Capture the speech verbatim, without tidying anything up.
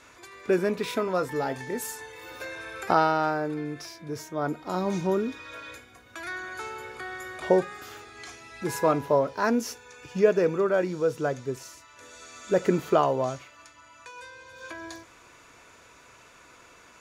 Presentation was like this, and this one armhole. Hope this one for, and here the embroidery was like this, like in flower.